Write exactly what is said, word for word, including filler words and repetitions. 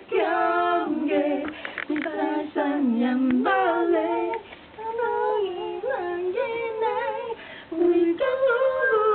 경계 san nhằm bao lệ